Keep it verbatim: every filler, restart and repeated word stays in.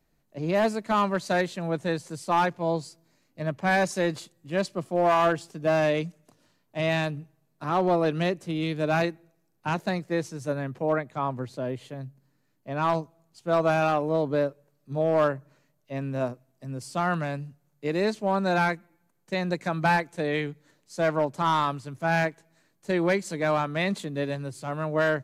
He has a conversation with his disciples in a passage just before ours today, and I will admit to you that I, I think this is an important conversation, and I'll spell that out a little bit more in the in the sermon. It is one that I tend to come back to several times. In fact, two weeks ago I mentioned it in the sermon where